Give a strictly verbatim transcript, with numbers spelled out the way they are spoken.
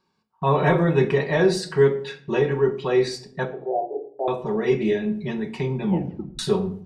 However, the Ge'ez script later replaced epigraphic South Arabian in the Kingdom of Aksum.